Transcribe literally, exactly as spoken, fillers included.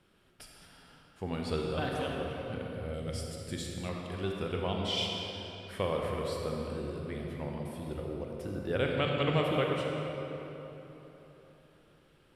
får man ju säga. Verkligen. Västtyskarna och lite revansch för förlusten i V M-finalen fyra år tidigare. Men, men de här fyra kurserna